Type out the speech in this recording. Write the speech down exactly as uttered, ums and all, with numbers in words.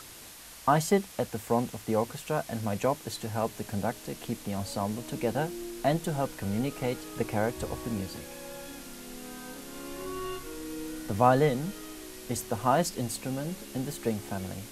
I sit at the front of the orchestra, and my job is to help the conductor keep the ensemble together and to help communicate the character of the music. The violin is the highest instrument in the string family.